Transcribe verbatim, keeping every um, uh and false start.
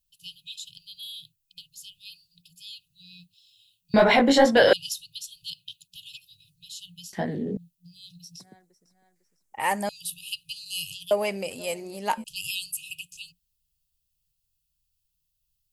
كثير بعشق إن أنا ألبس ألوان كتير و ما بحبش أسبق الأسود مثلا ده أكتر حاجة ما بحبش ألبسها هل... إن أنا ألبس أسود. انا مش بحب ال- دوام يعني لا. تلاقي عندي حاجات